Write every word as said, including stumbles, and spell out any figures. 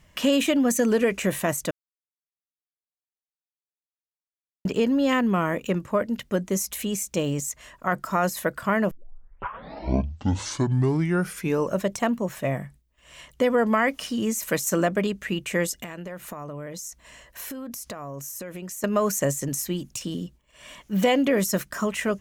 Occasion was a literature festival. In Myanmar, important Buddhist feast days are cause for carnival, the familiar feel of a temple fair. There were marquees for celebrity preachers and their followers, food stalls serving samosas and sweet tea, vendors of cultural